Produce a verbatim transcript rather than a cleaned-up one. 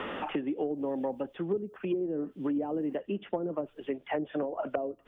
to the old normal, but to really create a reality that each one of us is intentional about